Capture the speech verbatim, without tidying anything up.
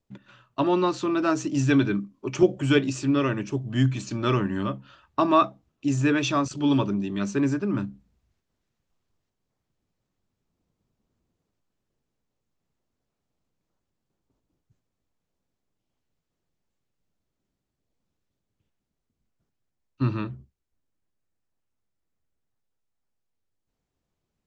Ama ondan sonra nedense izlemedim. O çok güzel isimler oynuyor. Çok büyük isimler oynuyor. Ama izleme şansı bulamadım diyeyim ya. Sen izledin mi? Hı hı.